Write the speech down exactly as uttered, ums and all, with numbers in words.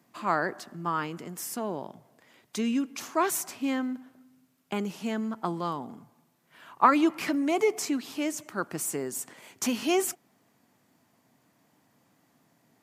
heart, mind, and soul? Do you trust him and him alone? Are you committed to his purposes, to his